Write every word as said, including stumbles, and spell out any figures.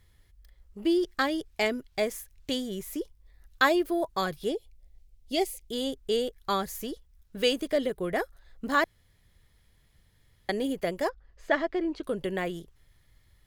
BIMS TEC, IORA, ఎస్ఎఎఆర్సి వేదికల్లో కూడా Bharat China సన్నిహితంగా సహకరించుకుంటున్నాయి.